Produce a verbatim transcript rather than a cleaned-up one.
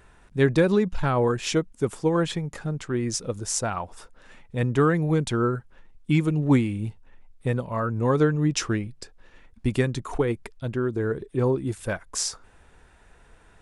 Their deadly power shook the flourishing countries of the South, and during winter, even we, in our northern retreat, began to quake under their ill effects.